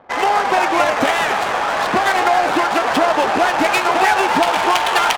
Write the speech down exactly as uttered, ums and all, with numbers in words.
More big left hand. Spotted all sorts of trouble. Glenn taking a really close look.